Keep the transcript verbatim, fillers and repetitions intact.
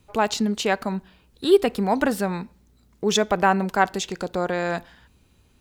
оплаченным чеком, и таким образом уже по данным карточки, которые